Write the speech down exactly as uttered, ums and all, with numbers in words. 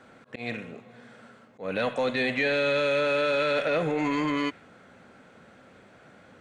ولقد جاءهم